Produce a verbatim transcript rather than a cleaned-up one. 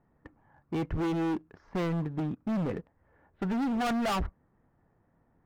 it will send the email. So this is one of